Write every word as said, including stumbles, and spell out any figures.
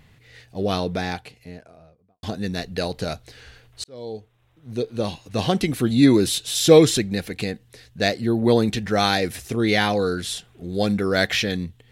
a while back, uh, hunting in that Delta. So the, the, the hunting for you is so significant that you're willing to drive three hours one direction